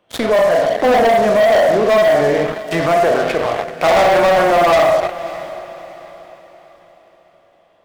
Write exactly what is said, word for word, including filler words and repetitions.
စီးပွားရေးပေါ်ပေါ်မြင်မဲ့လူသားတွေဒီဘက်တက်လို့ဖြစ်ပါတယ်ဒါကမြန်မာနိုင်ငံမှာ